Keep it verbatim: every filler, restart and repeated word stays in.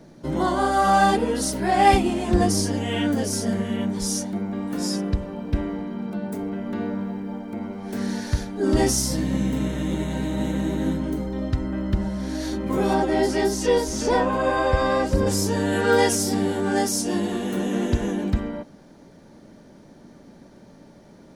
Martyrs pray, listen, listen, listen, listen. Listen, brothers and sisters, listen, listen, listen.